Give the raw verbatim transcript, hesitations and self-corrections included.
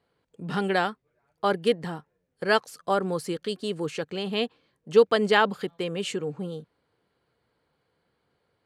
بھنگڑا اور گدھا رقص اور موسیقی کی وہ شکلیں ہیں جو پنجاب خطے میں شروع ہوئیں ۔